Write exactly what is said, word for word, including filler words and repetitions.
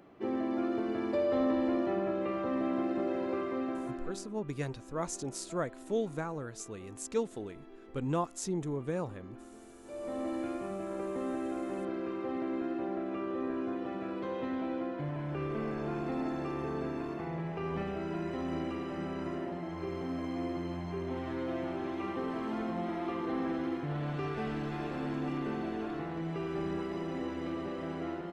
Percival began to thrust and strike full valorously and skillfully, but naught seemed to avail him.